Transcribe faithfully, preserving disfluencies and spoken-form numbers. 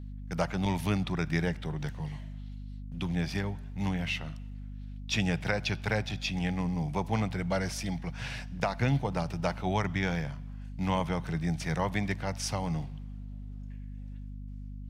Că dacă nu-l vântură directorul de acolo. Dumnezeu nu e așa. Cine trece, trece, cine nu, nu. Vă pun o întrebare simplă. Dacă, încă o dată, dacă orbii ăia nu aveau credință, erau vindecați sau nu?